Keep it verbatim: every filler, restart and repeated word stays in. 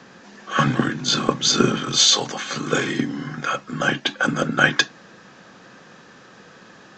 Hundreds of observers saw the flame that night, and the night